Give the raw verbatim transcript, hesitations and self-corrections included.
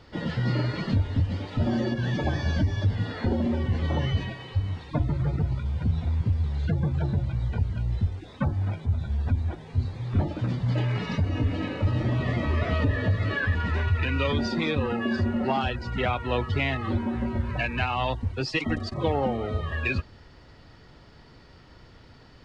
In those hills lies Diablo Canyon, and now the sacred scroll is